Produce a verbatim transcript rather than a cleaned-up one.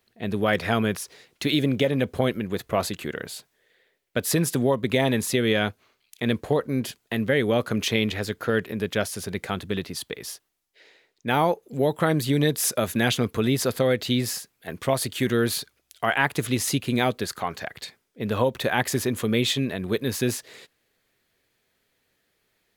and the White Helmets to even get an appointment with prosecutors. But since the war began in Syria, an important and very welcome change has occurred in the justice and accountability space. Now, war crimes units of national police authorities and prosecutors are actively seeking out this contact in the hope to access information and witnesses